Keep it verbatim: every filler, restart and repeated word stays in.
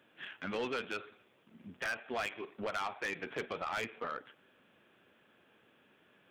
And those are just, that's like what I'll say the tip of the iceberg.